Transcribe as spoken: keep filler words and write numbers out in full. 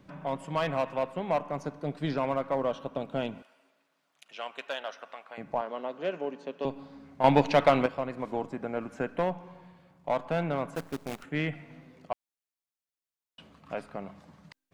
Անցումային հատվածում մարդկանց հետ կնքվի ժամանակավոր աշխատանքային ժամկետային աշխատանքային պայմանագրեր, որից հետո ամբողջական մեխանիզմը գործի դնելուց հետո արդեն նրանց հետ կկնքվի այսքանը։